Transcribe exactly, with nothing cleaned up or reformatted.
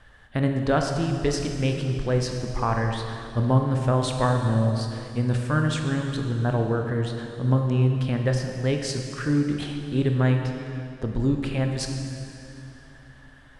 And in the dusty, biscuit-making place of the potters, among the felspar mills, in the furnace rooms of the metal workers, among the incandescent lakes of crude Edomite, the blue canvas